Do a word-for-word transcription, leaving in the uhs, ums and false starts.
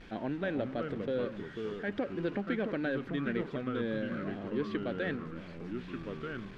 ஆன்லைன்ல பார்த்தப்ப I thought இந்த டாபிக்கா பண்ணா எப்படி நினைக்கும்னு யோசிச்சு பார்த்தேன் யோசிச்சு பார்த்தேன்